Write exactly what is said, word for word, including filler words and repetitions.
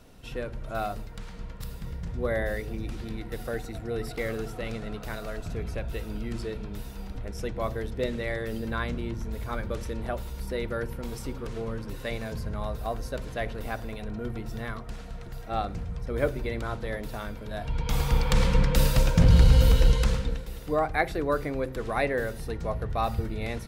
ship um, where he, he at first he's really scared of this thing, and then he kind of learns to accept it and use it. And, and Sleepwalker's been there in the nineties, and the comic books didn't help save Earth from the Secret Wars and Thanos and all all the stuff that's actually happening in the movies now. Um, so we hope to get him out there in time for that. We're actually working with the writer of Sleepwalker, Bob Budiansky.